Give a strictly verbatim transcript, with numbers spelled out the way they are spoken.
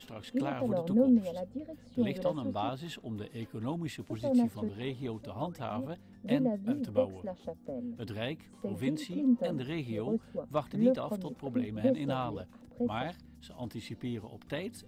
straks klaar voor de toekomst. Er ligt dan een basis om de economische positie van de regio te handhaven en uit te bouwen. Het Rijk, provincie en de regio wachten niet af tot problemen hen inhalen, maar ze anticiperen op tijd